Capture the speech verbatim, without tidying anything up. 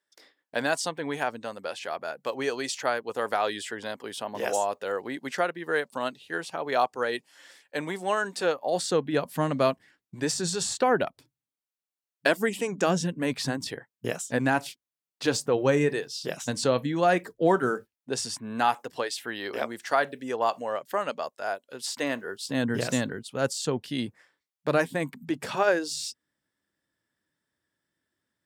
And that's something we haven't done the best job at. But we at least try with our values, for example. You saw them on yes. the wall out there. We, we try to be very upfront. Here's how we operate. And we've learned to also be upfront about this is a startup. Everything doesn't make sense here. Yes. And that's just the way it is. Yes. And so if you like order, this is not the place for you. Yep. And we've tried to be a lot more upfront about that. Standards, standards, yes. standards. That's so key. But I think because